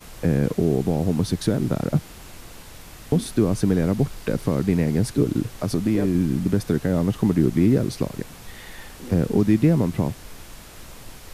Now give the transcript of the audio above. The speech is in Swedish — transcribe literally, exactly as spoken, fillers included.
eh, och vara homosexuell där. Måste du assimilera bort det för din egen skull. Alltså det är ju det bästa du kan göra, annars kommer du att bli ihjälslagen. Eh, och det är det man pratar